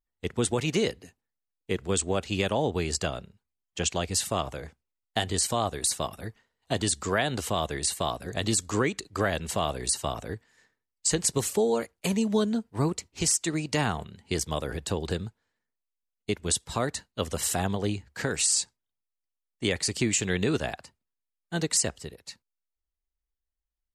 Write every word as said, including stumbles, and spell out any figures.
It was what he did. It was what he had always done, just like his father, and his father's father, and his grandfather's father, and his great-grandfather's father. Since before anyone wrote history down, his mother had told him. It was part of the family curse. The executioner knew that, and accepted it.